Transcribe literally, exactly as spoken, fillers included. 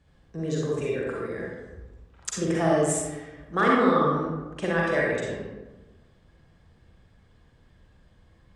musical theater career, because my mom cannot carry a tune.